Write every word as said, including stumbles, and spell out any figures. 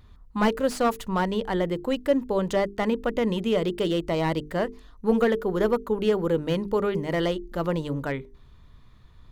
Microsoft money அல்லது Quicken போன்ற தனிப்பட்ட நிதி அறிக்கையை தயாரிக்க உங்களுக்கு உதவக்கூடிய ஒரு மென்பொருள் நிரலை கவனியுங்கள்.